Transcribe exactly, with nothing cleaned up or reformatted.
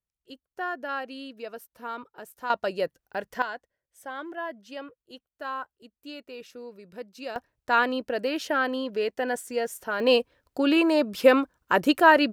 इक़्तादारी व्यवस्थाम् अस्थापयत्, अर्थात् साम्राज्यम् इक़्ता इत्येतेषु विभज्य तानि प्रदेशानि वेतनस्य स्थाने कुलीनेभ्यम् अधिकारिभ्यः